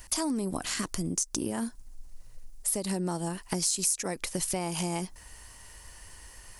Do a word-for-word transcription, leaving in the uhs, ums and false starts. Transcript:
"Tell me what happened, dear," said her mother as she stroked the fair hair.